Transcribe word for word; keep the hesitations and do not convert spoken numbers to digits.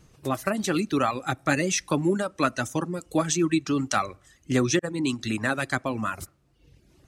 La franja litoral apareix com una plataforma quasi horitzontal, lleugerament inclinada cap al mar.